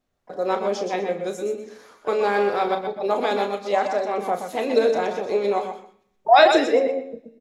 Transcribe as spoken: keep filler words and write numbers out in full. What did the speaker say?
Danach wollte ich schon gar nicht mehr wissen. Und dann äh, war noch mal in der Lotto-Jagd irgendwann verpfändet. Da habe ich dann irgendwie noch, wollte ich irgendwie